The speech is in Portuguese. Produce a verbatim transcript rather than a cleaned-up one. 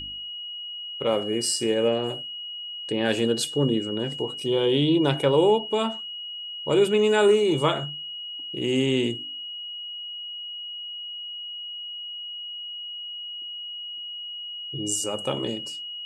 para ver se ela tem a agenda disponível, né? Porque aí naquela, opa, olha os meninos ali, vai. E exatamente.